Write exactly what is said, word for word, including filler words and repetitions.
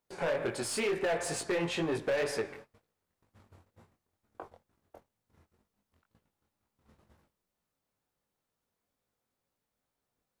paper to see if that suspension is basic.